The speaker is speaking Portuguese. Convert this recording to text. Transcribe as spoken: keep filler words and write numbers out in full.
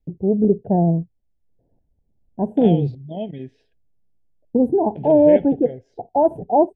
pública. Ah, Assim, os nomes os não. das É, porque épocas. os, os